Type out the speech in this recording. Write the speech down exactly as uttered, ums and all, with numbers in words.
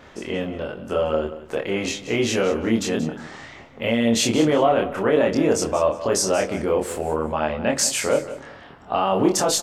in the, the Asia region. And she gave me a lot of great ideas about places I could go for my next trip. Uh, we touched